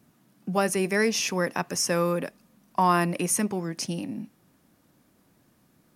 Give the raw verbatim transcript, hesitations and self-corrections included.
was a very short episode on a simple routine.